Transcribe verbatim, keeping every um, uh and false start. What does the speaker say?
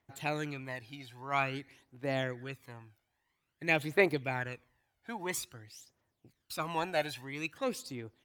telling him that he's right there with him. And now if you think about it, who whispers? Someone that is really close to you.